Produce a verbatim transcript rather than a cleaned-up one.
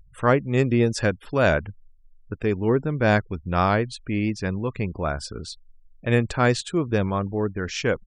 frightened Indians had fled, but they lured them back with knives, beads, and looking glasses, and enticed two of them on board their ship.